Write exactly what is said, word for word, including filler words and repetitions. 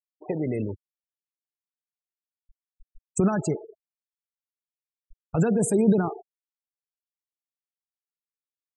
खेदी लेलू। चुनाचे हजरत सैयदना